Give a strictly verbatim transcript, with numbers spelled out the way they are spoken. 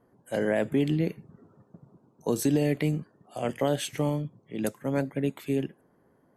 A rapidly oscillating ultrastrong electromagnetic field.